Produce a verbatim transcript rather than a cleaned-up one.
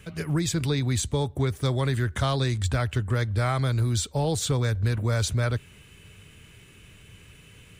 Recently, we spoke with uh, one of your colleagues, Doctor Greg Dahman, who's also at Midwest Medical.